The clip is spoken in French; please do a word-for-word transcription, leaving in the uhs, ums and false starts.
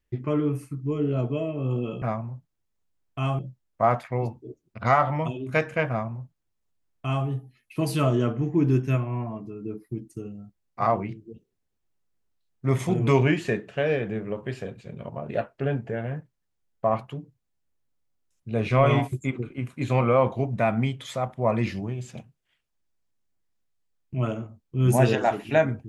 Et pas le football là-bas. euh, Rarement. ah, Pas trop. ah Rarement. oui. Très, très rarement. Ah oui. Je pense qu'il y a, il y a beaucoup de terrains de, de foot. euh, Ah oui. Le ouais, foot de ouais. rue, c'est très développé, c'est c'est normal. Il y a plein de terrains partout. Les gens, Ouais, en ils, fait, ils, c'est- ils- ils ont leur groupe d'amis, tout ça, pour aller jouer, ça. ouais. Oui, Moi, j'ai c'est la c'est flemme.